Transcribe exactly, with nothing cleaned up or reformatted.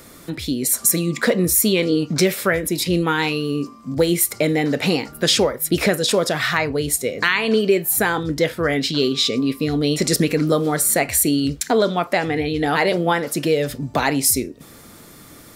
piece, so you couldn't see any difference between my waist and then the pants, the shorts, because the shorts are high-waisted. I needed some differentiation, you feel me? To just make it a little more sexy, a little more feminine, you know? I didn't want it to give bodysuit.